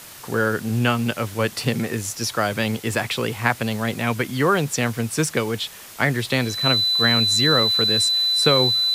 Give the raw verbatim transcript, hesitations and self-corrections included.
where none of what Tim is describing is actually happening right now. But you're in San Francisco, which I understand is kind of ground zero for this. So